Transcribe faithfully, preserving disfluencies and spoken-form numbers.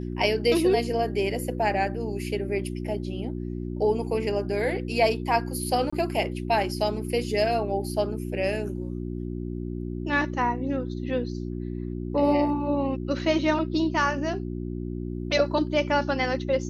Aí eu deixo uhum. na geladeira separado o cheiro verde picadinho, ou no congelador, e aí taco só no que eu quero. Tipo, ah, só no feijão, ou só no frango. Ah, tá. Justo, justo. É... O... o feijão aqui em casa, eu comprei aquela panela de pressão